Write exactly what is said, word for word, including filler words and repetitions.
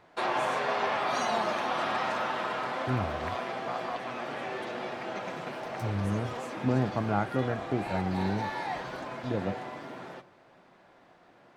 อืมอืมเมืองแห่งความรักโรแมนติกอะไรอย่างงี้เดี๋ยวแบบ